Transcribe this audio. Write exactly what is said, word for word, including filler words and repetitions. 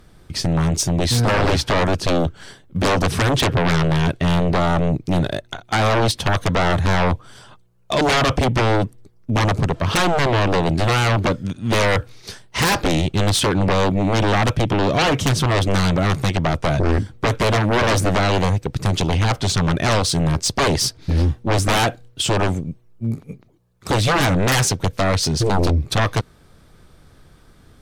weeks and months, and we slowly started to build a friendship around that. And um, you know, I always talk about how a lot of people want to put it behind them or live in denial, but they're happy in a certain way. We meet a lot of people who, oh, I canceled when I was nine, but I don't think about that. Right. But they don't realize the value that they could potentially have to someone else in that space. Mm-hmm. Was that sort of, because you had a massive catharsis. Mm-hmm. Talk